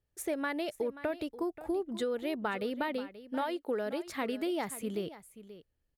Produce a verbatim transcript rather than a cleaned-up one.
ସେମାନେ ଓଟଟିକୁ ଖୁବ୍ ଜୋରରେ ବାଡ଼େଇ ବାଡ଼େଇ ନଈ କୂଳରେ ଛାଡ଼ି ଦେଇ ଆସିଲେ।